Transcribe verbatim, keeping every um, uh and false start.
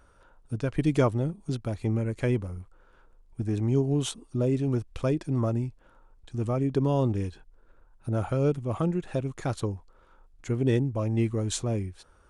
The Deputy Governor was back in Maracaibo, with his mules laden with plate and money to the value demanded, and a herd of a hundred head of cattle driven in by negro slaves.